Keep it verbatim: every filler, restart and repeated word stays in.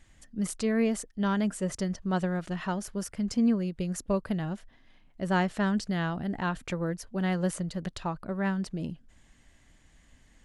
mysterious, non-existent mother of the house was continually being spoken of, as I found now and afterwards when I listened to the talk around me.